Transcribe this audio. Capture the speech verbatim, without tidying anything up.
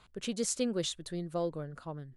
but she distinguished between vulgar and common.